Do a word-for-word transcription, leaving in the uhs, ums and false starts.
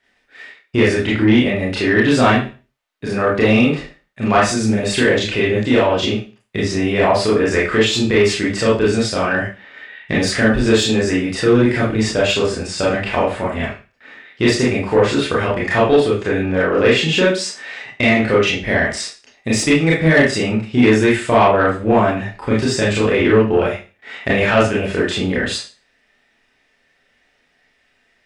He has a degree in interior design, is an ordained and licensed minister educated in theology. He also is a Christian-based retail business owner, and his current position is a utility company specialist in Southern California. He has taken courses for helping couples within their relationships and coaching parents. And speaking of parenting, he is a father of one quintessential eight-year-old boy and a husband of thirteen years.